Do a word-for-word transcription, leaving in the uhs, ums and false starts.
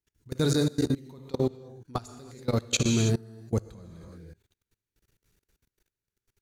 በደርዘን የሚቆጠሩ ማስጠንቀቂያዎችም ወጥተዋል።